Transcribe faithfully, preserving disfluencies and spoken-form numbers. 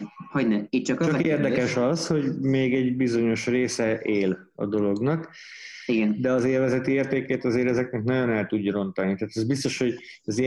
Hogyne, itt csak, csak érdekes az, hogy még egy bizonyos része él a dolognak, igen. De az élvezeti értékét azért ezeknek nagyon el tudja rontani. Tehát ez biztos, hogy az